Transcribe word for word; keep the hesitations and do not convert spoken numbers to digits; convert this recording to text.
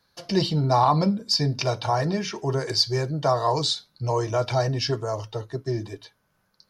Schriftlichen Namen sind lateinisch oder es werden daraus neulateinische Wörter gebildet.